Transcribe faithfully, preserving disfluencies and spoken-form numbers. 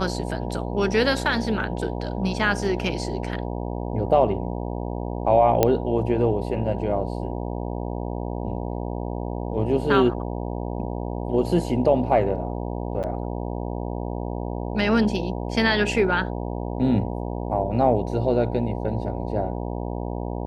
二十分钟，我觉得算是蛮准的，你下次可以试试看。有道理。好啊，我我觉得我现在就要试。嗯，我就是我是行动派的啦，对啊。没问题，现在就去吧。嗯，好，那我之后再跟你分享一下